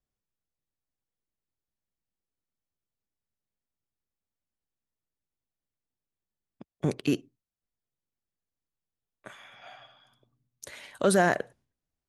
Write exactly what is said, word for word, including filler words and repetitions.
Y, o sea,